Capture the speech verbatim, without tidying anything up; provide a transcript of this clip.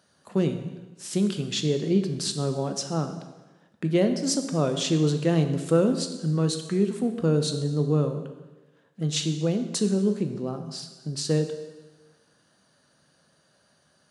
Queen, thinking she had eaten Snow White's heart, began to suppose she was again the first and most beautiful person in the world, and she went to her looking-glass and said,